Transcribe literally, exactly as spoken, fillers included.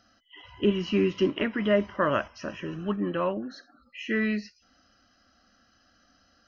It is used in everyday products such as wooden dolls, shoes,